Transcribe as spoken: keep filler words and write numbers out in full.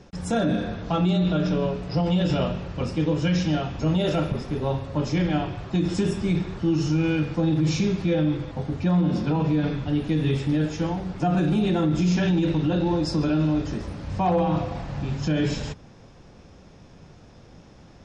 Chcemy pamiętać o żołnierzach Polskiego Września, żołnierzach Polskiego Podziemia, tych wszystkich, którzy swoim wysiłkiem, okupiony zdrowiem, a niekiedy śmiercią, zapewnili nam dzisiaj niepodległą i suwerenną ojczyznę. Chwała i cześć